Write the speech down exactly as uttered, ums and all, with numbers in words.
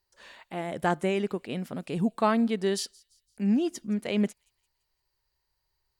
Uh, daar deel ik ook in van, oké, okay, hoe kan je dus niet meteen met